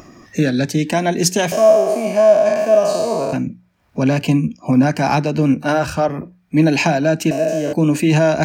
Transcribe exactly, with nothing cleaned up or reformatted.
هي التي كان الاستعفاء فيها أكثر صعوبة، ولكن هناك عدد آخر من الحالات التي يكون فيها